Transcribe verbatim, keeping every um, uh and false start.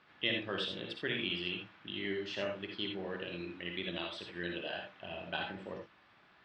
in person, it's pretty easy. You shove the keyboard and maybe the mouse, if you're into that, uh, back and forth.